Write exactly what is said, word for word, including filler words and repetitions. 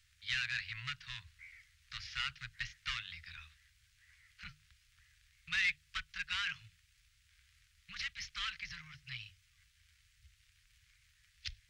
या अगर हिम्मत हो तो साथ में पिस्तौल लेकर आओ। मैं एक पत्रकार हूं, मुझे पिस्तौल की जरूरत नहीं।